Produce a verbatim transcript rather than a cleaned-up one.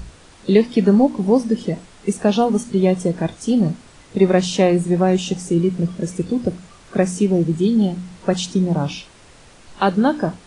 Легкий дымок в воздухе искажал восприятие картины, превращая извивающихся элитных проституток в красивое видение, почти мираж. Однако,